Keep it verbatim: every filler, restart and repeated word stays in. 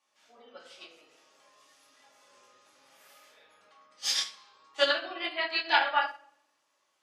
पुढील वर्षी येतील. चंद्रपूर जिल्ह्यातील ताडोबा